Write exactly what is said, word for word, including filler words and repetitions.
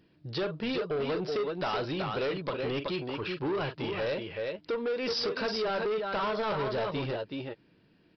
जब भी ओवन से ताजी ब्रेड पकने की खुशबू आती है तो मेरी सुखद यादें ताजा हो जाती हैं।